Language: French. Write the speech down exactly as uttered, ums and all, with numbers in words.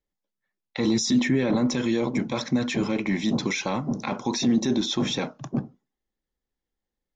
Elle est située à l'intérieur du parc naturel du Vitosha, à proximité de Sofia.